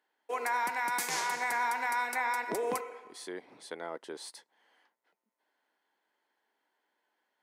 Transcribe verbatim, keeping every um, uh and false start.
Oh, na, na, na, na, na, na. You see? So now it just